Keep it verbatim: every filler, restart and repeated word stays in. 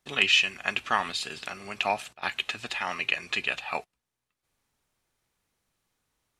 elation and promises and went off back to the town again to get help.